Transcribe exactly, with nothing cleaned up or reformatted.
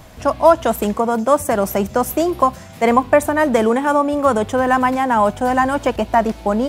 ocho ocho, cinco dos dos, cero seis dos cinco. Tenemos personal de lunes a domingo de ocho de la mañana a ocho de la noche que está disponible